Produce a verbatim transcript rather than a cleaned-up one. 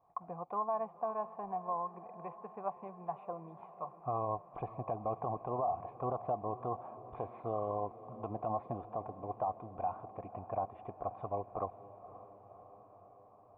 hotelová restaurace, nebo kde, kde jste si vlastně našel místo? Uh, přesně tak, byla to hotelová restaurace a bylo to přes, uh, kdo mě tam vlastně dostal, tak bylo tátu brácha, který tenkrát ještě pracoval pro